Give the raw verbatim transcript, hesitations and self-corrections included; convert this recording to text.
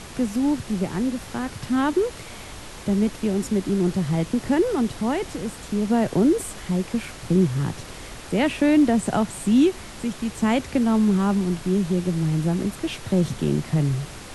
gesucht, die wir angefragt haben, damit wir uns mit ihnen unterhalten können. Und heute ist hier bei uns Heike Springhardt. Sehr schön, dass auch Sie sich die Zeit genommen haben und wir hier gemeinsam ins Gespräch gehen können.